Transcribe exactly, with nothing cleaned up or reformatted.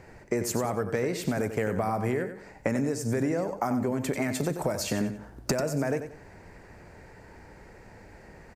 It's Robert Bache, Medicare Bob here, and in this video I'm going to answer the question, does Medicare